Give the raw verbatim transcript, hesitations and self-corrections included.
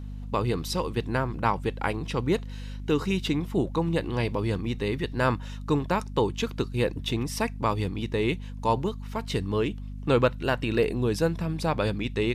Bảo hiểm xã hội Việt Nam Đào Việt Ánh cho biết, từ khi chính phủ công nhận Ngày Bảo hiểm y tế Việt Nam, công tác tổ chức thực hiện chính sách bảo hiểm y tế có bước phát triển mới. Nổi bật là tỷ lệ người dân tham gia bảo hiểm y tế